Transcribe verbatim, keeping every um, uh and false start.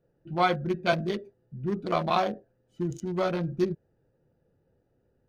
territoire britannique d'outre-mer sous souveraineté